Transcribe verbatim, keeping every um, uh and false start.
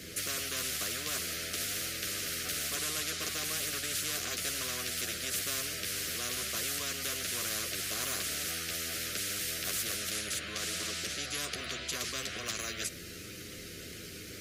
Kyrgyzstan dan Taiwan. Pada laga pertama Indonesia akan melawan Kyrgyzstan, lalu Taiwan dan Korea Utara. Asian Games dua ribu dua puluh tiga untuk cabang olahraga